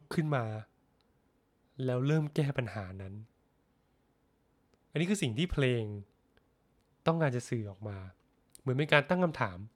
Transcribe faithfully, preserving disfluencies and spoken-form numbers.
ขึ้นมาแล้วเริ่มแก้ปัญหานั้นอันนี้คือสิ่งที่เพลงต้องการจะสื่อออกมาเหมือนเป็นการตั้งคำถาม